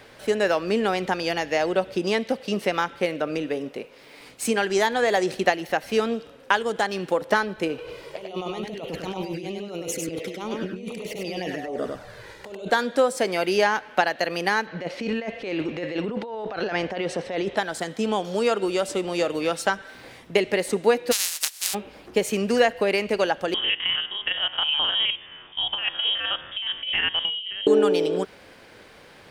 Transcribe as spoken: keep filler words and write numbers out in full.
de dos mil noventa millones de euros, quinientos quince más que en dos mil veinte. Sin olvidarnos de la digitalización, algo tan importante en los momentos en los que estamos viviendo, donde se invertirán mil trece millones de euros. Por lo tanto, señorías, para terminar, decirles que el, desde el Grupo Parlamentario Socialista nos sentimos muy orgullosos y muy orgullosas del presupuesto que sin duda es coherente con las políticas. Uno ni ninguno.